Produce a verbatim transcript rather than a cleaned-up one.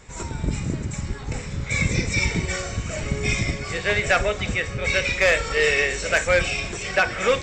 Jeżeli zawodnik jest troszeczkę, że tak powiem, za krótki,